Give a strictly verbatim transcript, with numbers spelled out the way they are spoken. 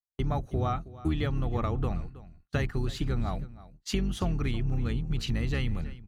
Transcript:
मावख'आ उइलियाम नगराव दं, जायखौ सिगाङाव सिम संग्रि मुङै मिथिनाय जायोमोन।